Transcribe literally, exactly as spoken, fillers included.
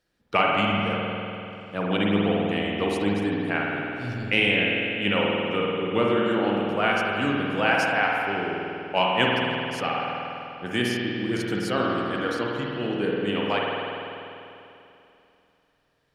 by beating them and winning the bowl game. Those things didn't happen. Mm-hmm. And, you know, the, whether you're on the glass, if you're the glass half full or empty side, this is concerning. And there's some people that, you know, like,